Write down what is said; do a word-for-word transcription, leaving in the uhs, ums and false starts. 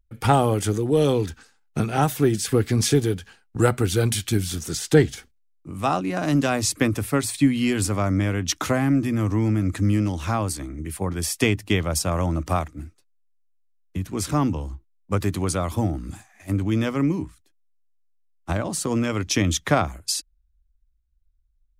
power to the world, and athletes were considered representatives of the state. Valia and I spent the first few years of our marriage crammed in a room in communal housing before the state gave us our own apartment. It was humble, but it was our home, and we never moved. I also never changed cars.